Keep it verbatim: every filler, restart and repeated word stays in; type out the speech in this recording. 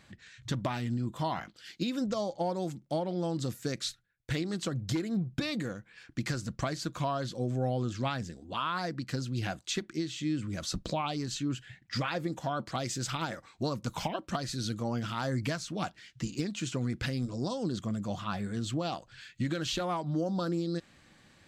to buy a new car. Even though auto auto loans are fixed, payments are getting bigger because the price of cars overall is rising. Why? Because we have chip issues, we have supply issues, driving car prices higher. Well, if the car prices are going higher, guess what? The interest on repaying the loan is going to go higher as well. You're going to shell out more money in